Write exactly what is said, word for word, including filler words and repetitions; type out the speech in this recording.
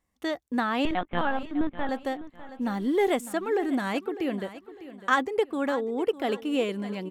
നായനെ വളർത്തുന്ന സ്ഥലത്ത് നല്ല രസമുള്ളൊരു നായക്കുട്ടിയുണ്ട്. അതിന്റെ കൂടെ ഓടിക്കളിക്കുകയായിരുന്നു ഞങ്ങൾ.